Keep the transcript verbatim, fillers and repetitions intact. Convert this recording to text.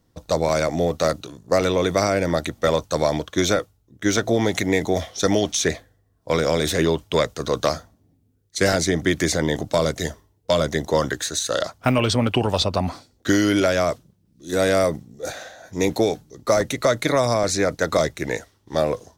pelottavaa ja muuta. Et välillä oli vähän enemmänkin pelottavaa, mutta kyllä se, kyllä se kumminkin niinku, se mutsi oli, oli se juttu, että tota, sehän siinä piti sen niinku paletin, paletin kondiksessa. Ja hän oli semmoinen turvasatama. Kyllä ja, ja, ja niinku kaikki, kaikki raha-asiat ja kaikki, niin mä